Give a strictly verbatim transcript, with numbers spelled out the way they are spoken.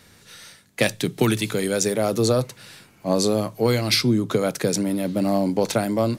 kettő politikai vezéráldozat, az olyan súlyú következmény ebben a botrányban,